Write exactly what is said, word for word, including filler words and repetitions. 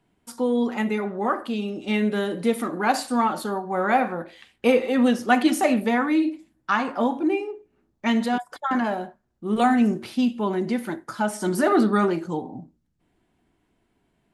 school and they're working in the different restaurants or wherever. It, it was, like you say, very eye-opening and just kind of learning people and different customs. It was really cool.